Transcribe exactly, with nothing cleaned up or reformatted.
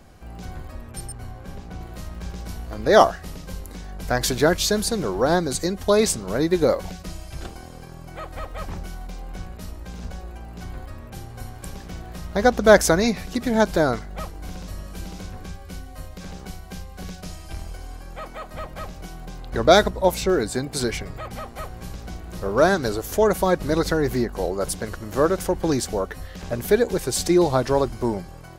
And they are. Thanks to Judge Simpson, the ram is in place and ready to go. I got the back, Sonny. Keep your hat down. Your backup officer is in position. The ram is a fortified military vehicle that's been converted for police work and fitted with a steel hydraulic boom.